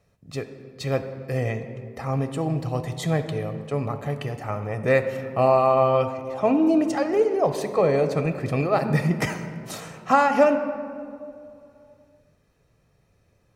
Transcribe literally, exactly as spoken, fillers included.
저, 제가 네, 다음에 조금 더 대충 할게요. 좀 막 할게요 다음에. 네, 어, 형님이 잘릴 일 없을 거예요. 저는 그 정도가 안 되니까. 하현